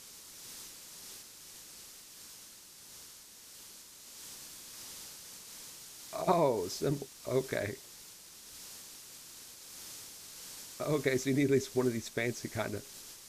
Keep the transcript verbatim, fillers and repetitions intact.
Oh, simple. Okay. Okay, so you need at least one of these fancy kind of